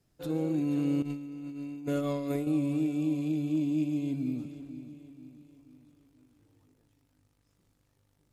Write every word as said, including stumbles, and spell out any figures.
النعيم